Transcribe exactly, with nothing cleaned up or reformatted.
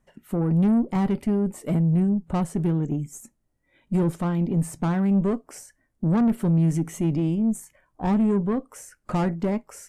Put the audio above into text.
for new attitudes and new possibilities. You'll find inspiring books, wonderful music C Ds, audiobooks, card decks,